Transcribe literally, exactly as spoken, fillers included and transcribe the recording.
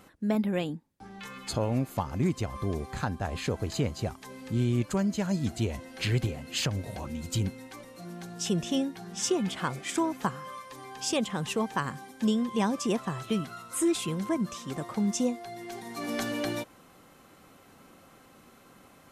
Mentoring 从法律角度看待社会现象，以专家意见指点生活迷津。请听现场说法。现场说法，您了解法律、咨询问题的空间。